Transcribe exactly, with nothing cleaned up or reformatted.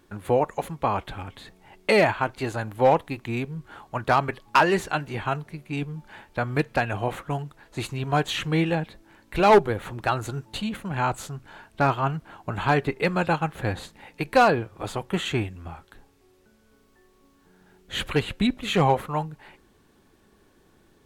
ein Wort offenbart hat. Er hat dir sein Wort gegeben und damit alles an die Hand gegeben, damit deine Hoffnung sich niemals schmälert. Glaube vom ganzen tiefen Herzen daran und halte immer daran fest, egal was auch geschehen mag. Sprich biblische Hoffnung